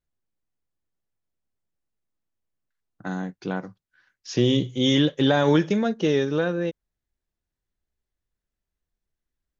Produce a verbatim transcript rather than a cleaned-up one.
Ah, claro. Sí, y l- la última que es la de